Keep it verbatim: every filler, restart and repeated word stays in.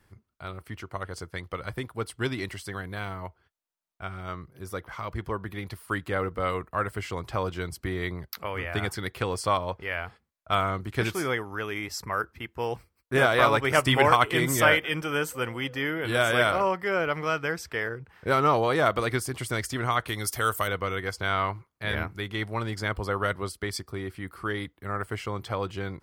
on a future podcast, I think. But I think what's really interesting right now um, is like how people are beginning to freak out about artificial intelligence being oh, yeah. the thing that's going to kill us all. Yeah. Um, because Especially it's like really smart people. Yeah, yeah, like have Stephen more Hawking insight yeah. into this than we do, and yeah, it's like, yeah. oh, good, I'm glad they're scared. Yeah, no, well, yeah, but like it's interesting. Like Stephen Hawking is terrified about it, I guess now. And yeah. they gave one of the examples I read was basically if you create an artificial intelligent